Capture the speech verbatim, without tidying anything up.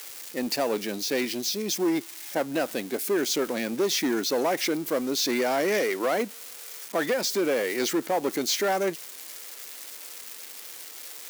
intelligence agencies, we have nothing to fear, certainly in this year's election, from the C I A, right? Our guest today is Republican strategist